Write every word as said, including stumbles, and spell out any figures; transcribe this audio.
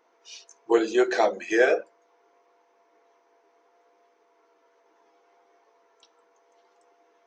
Will you come here?